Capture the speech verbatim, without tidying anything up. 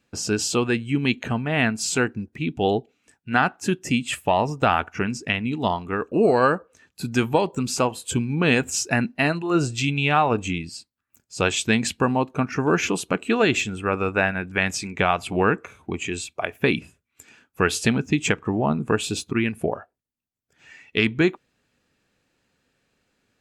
so that you may command certain people not to teach false doctrines any longer, or to devote themselves to myths and endless genealogies. Such things promote controversial speculations rather than advancing God's work, which is by faith. First Timothy chapter one, verses three and four. A big